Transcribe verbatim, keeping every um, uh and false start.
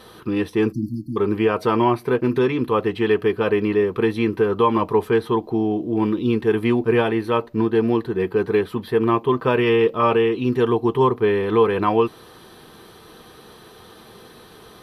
Nu este întâmplător în viața noastră. Întărim toate cele pe care ni le prezintă doamna profesor cu un interviu realizat nu de mult de către subsemnatul, care are interlocutor pe Lorena Ol.